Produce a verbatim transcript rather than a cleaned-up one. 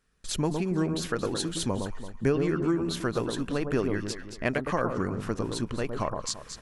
Smoking rooms for those who smoke, billiard rooms for those who play billiards, and a card room for those who play cards.